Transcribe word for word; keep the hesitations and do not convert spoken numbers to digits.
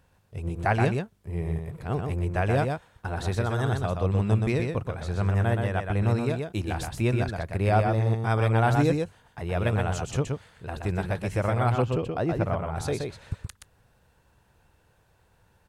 En Italia, eh, claro, en Italia a las seis de la mañana estaba todo el mundo en pie, porque a las seis de la mañana ya era pleno día y las tiendas que aquí abren, abren a las diez, allí abren a las ocho. Las tiendas que aquí cierran a las ocho, allí cerraban a las seis.